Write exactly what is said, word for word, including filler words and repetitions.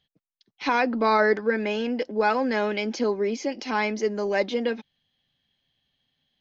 Hagbard remained well known until recent times in the legend of Hogni.